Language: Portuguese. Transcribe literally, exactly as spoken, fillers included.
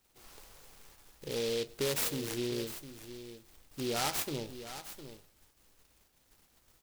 é, P S G e Arsenal.